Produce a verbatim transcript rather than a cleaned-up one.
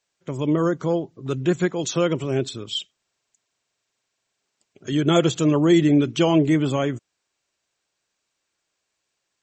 of the miracle, the difficult circumstances. You noticed in the reading that John gives a